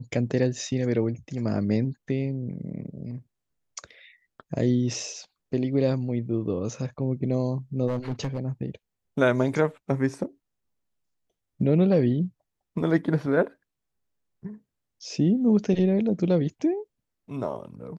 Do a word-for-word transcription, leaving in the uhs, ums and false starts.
Me encanta ir al cine, pero últimamente mm, hay s- películas muy dudosas, como que no, no dan muchas ganas de ir. La de Minecraft, ¿la has visto? No, no la vi. ¿No la quieres ver? Sí, me gustaría ir a verla. ¿Tú la viste? No, no.